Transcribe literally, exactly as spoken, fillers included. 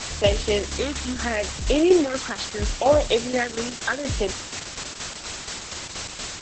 section if you had any more questions or if you have any other tips